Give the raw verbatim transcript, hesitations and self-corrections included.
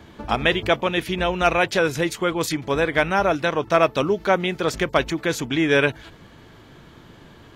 América pone fin a una racha de seis juegos sin poder ganar al derrotar a Toluca, mientras que Pachuca es sublíder